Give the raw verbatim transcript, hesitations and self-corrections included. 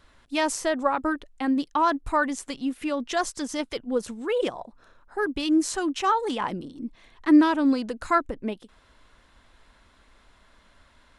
Yes, said Robert, and the odd part is that you feel just as if it was real. Her being so jolly, I mean, and not only the carpet making.